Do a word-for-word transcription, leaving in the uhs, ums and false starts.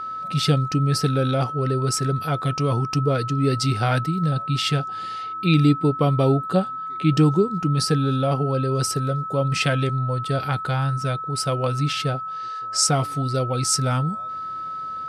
kisha mtume sallallahu alaihi wasallam akatoa hutuba juu ya jihadi, na kisha ilipopambauka kidogo mtume sallallahu alaihi wasallam kwa mshale mmoja akaanza kusawazisha safu za waislamu.